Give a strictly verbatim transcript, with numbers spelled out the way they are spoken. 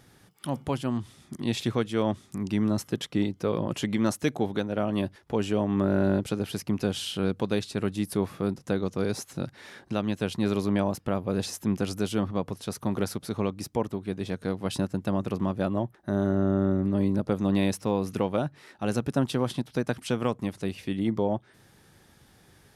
O, poziom, jeśli chodzi o gimnastyczki, to, czy gimnastyków generalnie, poziom e, przede wszystkim też podejście rodziców do tego, to jest e, dla mnie też niezrozumiała sprawa. Ja się z tym też zderzyłem chyba podczas Kongresu Psychologii Sportu kiedyś, jak właśnie na ten temat rozmawiano. E, no i na pewno nie jest to zdrowe, ale zapytam cię właśnie tutaj tak przewrotnie w tej chwili, bo